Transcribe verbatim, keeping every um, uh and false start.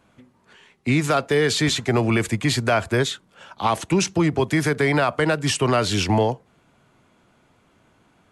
Είδατε εσείς οι κοινοβουλευτικοί συντάκτες αυτούς που υποτίθεται είναι απέναντι στον ναζισμό